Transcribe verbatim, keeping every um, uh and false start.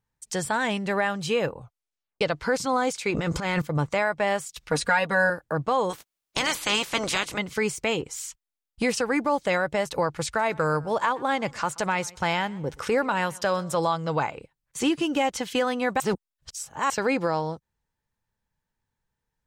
designed around you. Get a personalized treatment plan from a therapist, prescriber, or both in a safe and judgment-free space. Your Cerebral therapist or prescriber will outline a customized plan with clear milestones along the way, so you can get to feeling your best. Cerebral.